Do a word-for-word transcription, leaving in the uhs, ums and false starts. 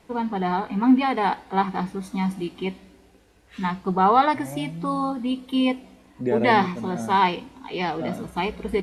Itu kan padahal emang dia ada lah kasusnya sedikit. Nah, kebawalah ke situ dikit. Udah selesai. Ya, udah selesai terus